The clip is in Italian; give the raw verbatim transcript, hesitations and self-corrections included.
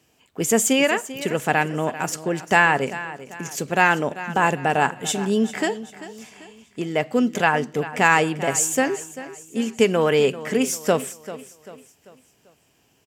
Questa sera ce lo faranno ascoltare il soprano Barbara Schlink, il contralto Kai Wessel, il tenore Christoph